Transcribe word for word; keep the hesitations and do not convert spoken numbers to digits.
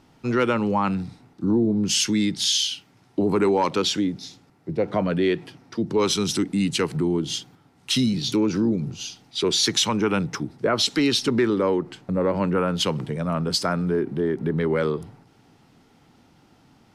one hundred and one rooms, suites, over-the-water suites, which accommodate two persons to each of those keys, those rooms. So six hundred and two. They have space to build out another one hundred and something, and I understand they, they, they may well